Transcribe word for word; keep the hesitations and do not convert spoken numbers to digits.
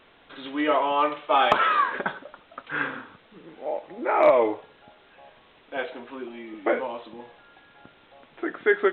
Because we are on fire. Oh, no. That's completely but impossible. It's like six o'clock.